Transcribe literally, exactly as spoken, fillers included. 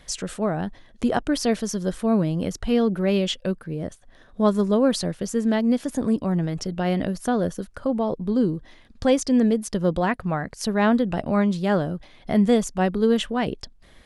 Strophaura, the upper surface of the forewing is pale grayish ochreous, while the lower surface is magnificently ornamented by an ocellus of cobalt blue, placed in the midst of a black mark surrounded by orange-yellow, and this by bluish-white.